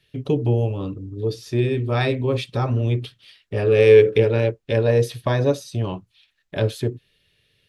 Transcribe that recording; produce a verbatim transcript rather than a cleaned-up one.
Muito bom, mano. Você vai gostar muito. Ela é, ela é, ela é, se faz assim, ó.